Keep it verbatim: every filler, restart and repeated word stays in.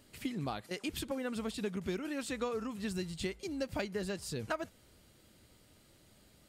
filmach. I przypominam, że właśnie na grupie Rurioshiego również znajdziecie inne fajne rzeczy. Nawet